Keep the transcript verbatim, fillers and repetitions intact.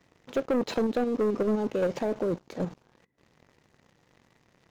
조금 전전긍긍하게 살고 있죠.